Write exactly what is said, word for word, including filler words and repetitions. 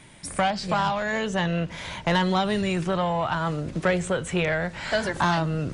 fresh flowers, yeah. and and I'm loving these little um, bracelets here. Those are fun. Um,